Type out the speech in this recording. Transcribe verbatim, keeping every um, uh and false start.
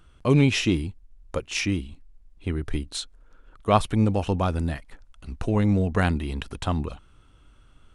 Only she, but she, he repeats, grasping the bottle by the neck and pouring more brandy into the tumbler.